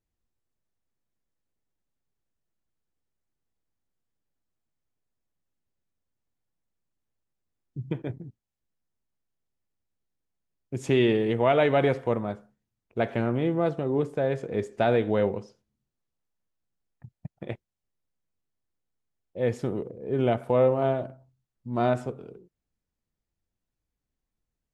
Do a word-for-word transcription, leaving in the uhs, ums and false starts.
Sí, igual hay varias formas. La que a mí más me gusta es está de huevos. Es uh, la forma más...